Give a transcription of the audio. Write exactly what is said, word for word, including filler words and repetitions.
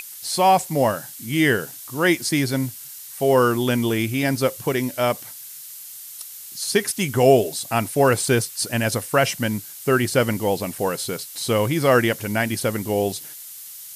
Sophomore year, great season for Lindley. He ends up putting up sixty goals on four assists, and as a freshman, thirty-seven goals on four assists. So he's already up to ninety-seven goals.